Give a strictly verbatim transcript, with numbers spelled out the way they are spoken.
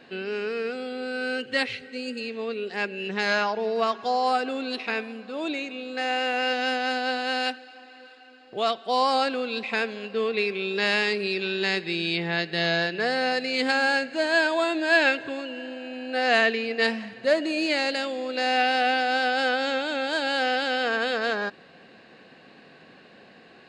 تحتهم الأنهار وقالوا الحمد لله وقالوا الحمد لله الذي هدانا لهذا وما كنا لنهتدي لولا